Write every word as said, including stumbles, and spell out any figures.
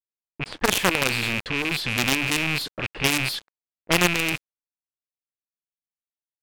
It specializes in toys, video games, arcades, anime,